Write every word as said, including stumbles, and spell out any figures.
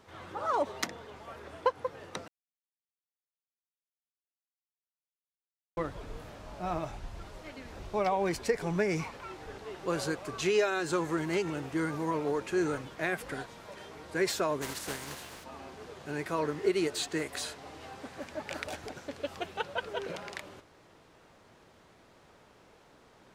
Oh. uh, what always tickled me was that the G Is over in England during World War Two and after, they saw these things and they called them idiot sticks.